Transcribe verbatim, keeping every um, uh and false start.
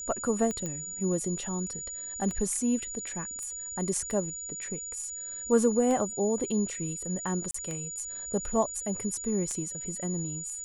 But Corvetto, who was enchanted, and perceived the traps, and discovered the tricks, was aware of all the intrigues and the ambuscades, the plots and conspiracies of his enemies.